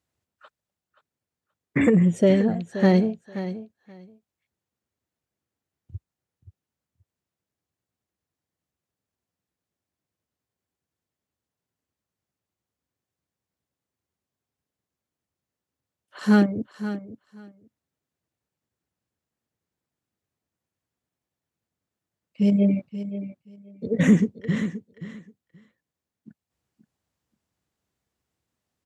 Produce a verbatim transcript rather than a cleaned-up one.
それは、はい。はい。はい。はい。はい。へえ。へえ。へえ。